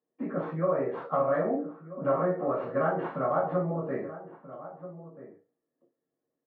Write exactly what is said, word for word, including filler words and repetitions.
L'edificació és, arreu, de rebles grans travats amb morter.